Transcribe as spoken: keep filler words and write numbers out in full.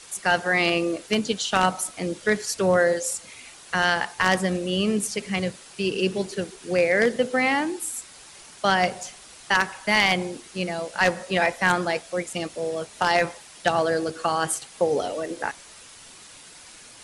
discovering vintage shops and thrift stores uh, as a means to kind of be able to wear the brands. But back then, you know, I you know I found, like, for example, a five dollar Lacoste polo, and that